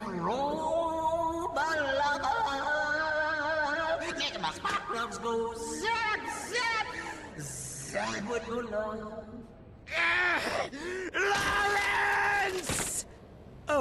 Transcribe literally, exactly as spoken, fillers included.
Get my spark plugs go zap, zap, zap with good love. Lawrence!